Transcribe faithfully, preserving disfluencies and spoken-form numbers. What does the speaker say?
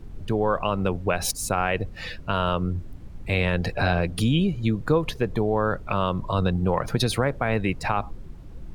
door on the west side. Um, and uh, Guy, you go to the door um, on the north, which is right by the top